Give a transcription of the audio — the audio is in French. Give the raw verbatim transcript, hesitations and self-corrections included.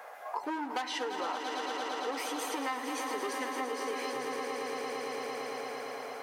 Krum Bachova, aussi scénariste de certains de ses films.